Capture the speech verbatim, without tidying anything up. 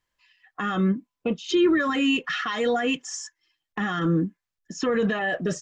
Um, but she really highlights um, sort of the, the